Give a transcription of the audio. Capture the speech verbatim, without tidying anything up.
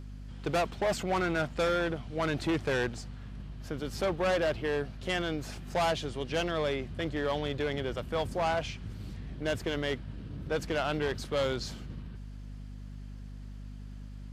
It's about plus one and a third, one and two thirds. Since it's so bright out here, Canon's flashes will generally think you're only doing it as a fill flash, and that's going to make, that's going to underexpose